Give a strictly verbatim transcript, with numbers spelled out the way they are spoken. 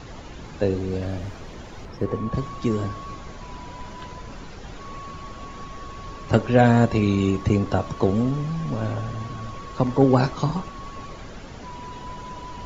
từ uh, sự tỉnh thức chưa? Thật ra thì thiền tập cũng uh, không có quá khó.